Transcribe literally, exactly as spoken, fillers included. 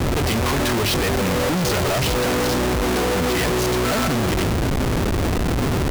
den Kulturstätten unserer Stadt. Und jetzt öffnen wir ihn.